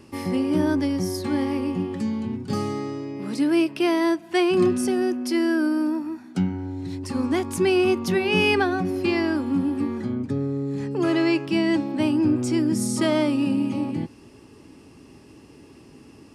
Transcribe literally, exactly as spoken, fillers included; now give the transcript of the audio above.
Feel this way. What do we get thing to do to let me dream of you? What do we get thing to say?